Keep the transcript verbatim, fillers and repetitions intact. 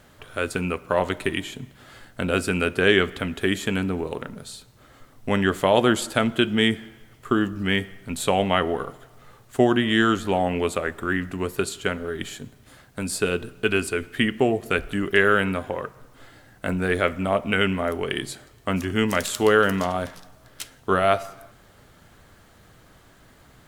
as in the provocation, and as in the day of temptation in the wilderness, when your fathers tempted me, proved me, and saw my work. Forty years long was I grieved with this generation, and said, it is a people that do err in the heart, and they have not known my ways, unto whom I swear in my wrath,